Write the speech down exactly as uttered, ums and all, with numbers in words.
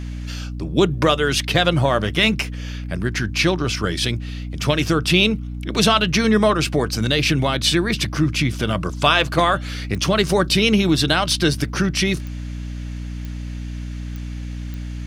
the Wood Brothers Kevin Harvick Incorporated and Richard Childress Racing. In twenty thirteen, it was on to Junior Motorsports in the Nationwide Series to crew chief the number five car. In twenty fourteen, he was announced as the crew chief